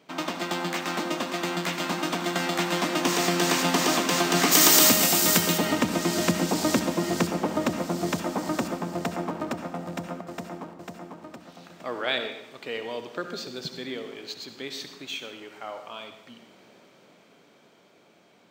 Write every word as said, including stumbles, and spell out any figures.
All right, okay, well, the purpose of this video is to basically show you how I beat